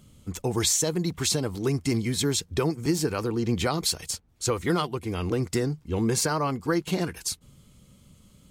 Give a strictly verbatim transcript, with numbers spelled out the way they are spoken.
Over seventy percent of LinkedIn users don't visit other leading job sites. So if you're not looking on LinkedIn, you'll miss out on great candidates